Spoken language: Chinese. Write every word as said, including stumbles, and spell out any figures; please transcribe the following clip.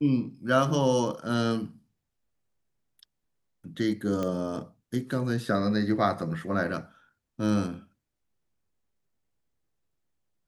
嗯，然后嗯，这个，哎，刚才想的那句话怎么说来着？嗯，